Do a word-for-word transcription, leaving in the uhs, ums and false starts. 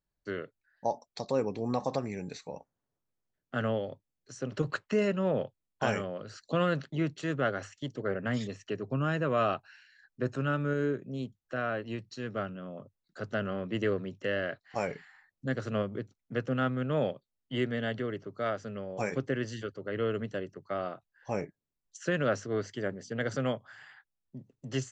。あ、例えばどんな方見るんですか？あの、その特定の、あはい。の、この YouTuber が好きとかいうのはないんですけど、この間はベトナムに行った YouTuber の方のビデオを見て、はい。なんかそのベ、ベトナムの有名な料理とか、そのはい。ホテル事情とかいろいろ見たりとか、はい。そういうのがすごい好きなんですよ。なんかその、実